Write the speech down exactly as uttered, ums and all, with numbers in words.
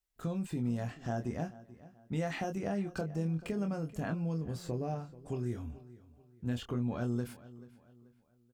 كن في مياه هادئة. مياه هادئة يقدم كلمة التأمل والصلاة كل يوم. نشكر المؤلف